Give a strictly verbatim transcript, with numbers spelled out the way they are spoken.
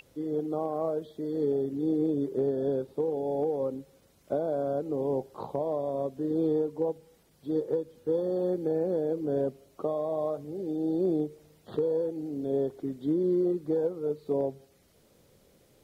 ناشيني إثون أنك خابيقب جئت فيني مبقاهي خنك جيقر صب